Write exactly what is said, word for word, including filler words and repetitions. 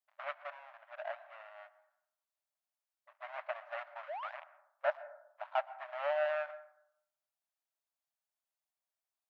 بيكمل من غير اي الدنيا كانت زي الفل، بس لحد ما